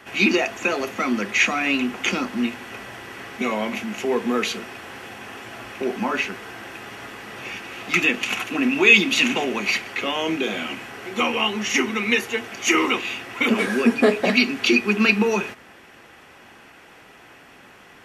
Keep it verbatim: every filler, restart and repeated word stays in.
You that fella from the train company? No, I'm from Fort Mercer. Fort Mercer? You them one of them Williamson boys. Calm down. Go on, shoot him, mister. Shoot him. Oh, what, you, you getting kicked with me, boy?